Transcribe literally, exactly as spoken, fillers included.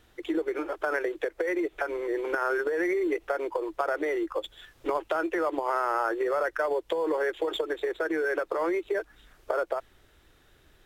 Aquí los que no están a la intemperie están en un albergue y están con paramédicos. No obstante, vamos a llevar a cabo todos los esfuerzos necesarios de la provincia para